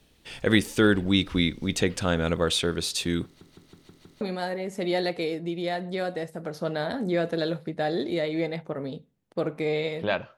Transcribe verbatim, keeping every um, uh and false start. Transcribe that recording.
Every third week we, we take time out of our service to Mi madre sería la que diría, llévate a esta persona, llévatela al hospital y de ahí vienes por mí. Porque Claro.